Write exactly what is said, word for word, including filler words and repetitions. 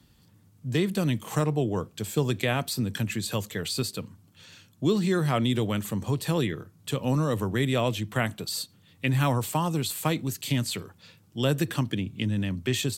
They've done incredible work to fill the gaps in the country's healthcare system. We'll hear how Nita went from hotelier to owner of a radiology practice, and how her father's fight with cancer led the company in an ambitious